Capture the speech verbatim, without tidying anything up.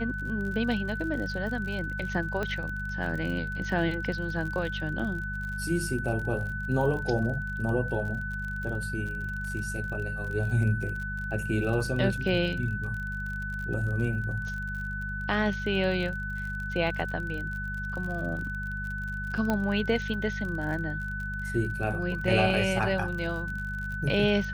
me imagino que en Venezuela también, el sancocho, saben, saben que es un sancocho, ¿no? Sí, sí, tal cual. No lo como, no lo tomo, pero sí, sí sé cuál es, obviamente. Aquí lo hacen mucho los Ok. domingos. Los domingos. Ah, sí, obvio. Sí, acá también. Como, como muy de fin de semana, Sí, claro, muy porque la de resaca. reunión. Eso,